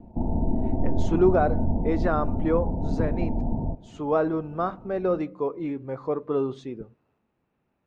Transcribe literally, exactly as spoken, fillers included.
En su lugar, ella amplió "Zenith", su álbum más melódico y mejor producido.